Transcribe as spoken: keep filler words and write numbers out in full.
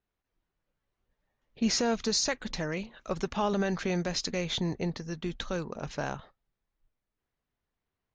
He served as secretary of the parliamentary investigation into the Dutroux affair.